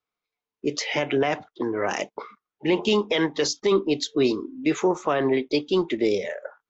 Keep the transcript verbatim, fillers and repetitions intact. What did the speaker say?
It had left and right, blinking and testing its wings before finally taking to the air.